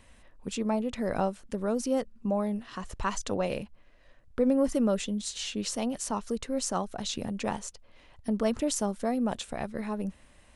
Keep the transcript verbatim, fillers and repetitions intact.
which reminded her of "The roseate morn hath passed away." Brimming with emotion, she sang it softly to herself as she undressed, and blamed herself very much for ever having